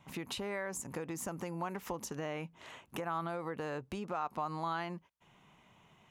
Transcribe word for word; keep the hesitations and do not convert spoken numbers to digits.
off your chairs and go do something wonderful today. Get on over to Bebop online.